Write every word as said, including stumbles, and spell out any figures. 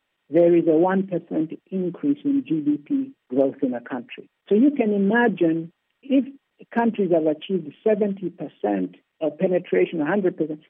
there is a one percent increase in G D P growth in a country. So you can imagine if countries have achieved seventy percent of penetration, one hundred percent,